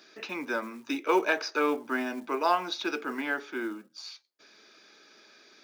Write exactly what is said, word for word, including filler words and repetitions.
Kingdom, the O X O brand belongs to the Premier Foods.